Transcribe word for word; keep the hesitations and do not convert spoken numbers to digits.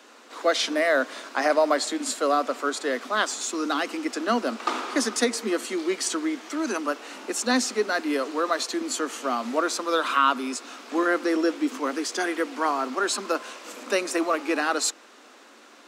questionnaire I have all my students fill out the first day of class so then I can get to know them. Because it takes me a few weeks to read through them, but it's nice to get an idea where my students are from, what are some of their hobbies, where have they lived before, have they studied abroad, what are some of the things they want to get out of school.